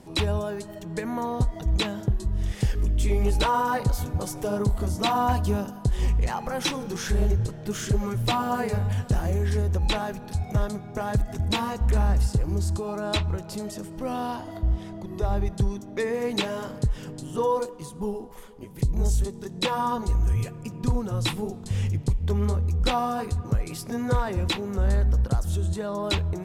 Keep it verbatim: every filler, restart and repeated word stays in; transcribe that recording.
Делаю ведь тебе мало дня. Пути не знаю, судьба старуха злая. Я прошу в душе, не потуши мой фаер. Дай же добавить, тут нами правит одна игра. Все мы скоро обратимся в прах. Куда ведут меня узоры из букв? Не видно света дня мне, но я иду на звук. И будто мной играют мои сны наяву. На этот раз все сделаю